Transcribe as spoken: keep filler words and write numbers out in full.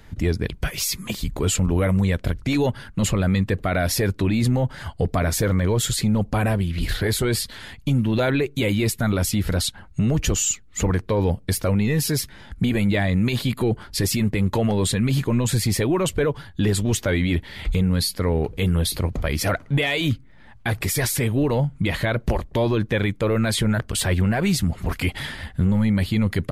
del país. México es un lugar muy atractivo, no solamente para hacer turismo o para hacer negocios, sino para vivir. Eso es indudable y ahí están las cifras. Muchos, sobre todo estadounidenses, viven ya en México, se sienten cómodos en México, no sé si seguros, pero les gusta vivir en nuestro, en nuestro país. Ahora, de ahí a que sea seguro viajar por todo el territorio nacional, pues hay un abismo, porque no me imagino que